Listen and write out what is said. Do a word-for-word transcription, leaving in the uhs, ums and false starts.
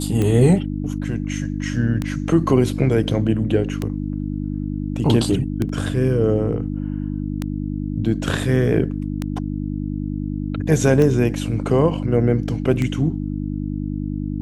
Ok. Sauf que tu, tu, tu peux correspondre avec un beluga, tu vois. T'es Ok. quelqu'un de très, euh, de très, très à l'aise avec son corps, mais en même temps pas du tout.